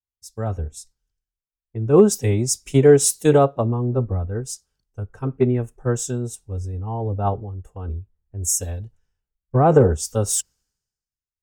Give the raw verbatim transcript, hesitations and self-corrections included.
his brothers. In those days, Peter stood up among the brothers, the company of persons was in all about one hundred twenty, and said, Brothers, the